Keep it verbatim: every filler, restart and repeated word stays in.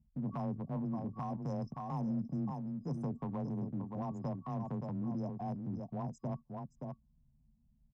You can follow for every single podcast on YouTube. Just search for Resident Watch Stuff on social media at Watch Stuff. Watch Stuff.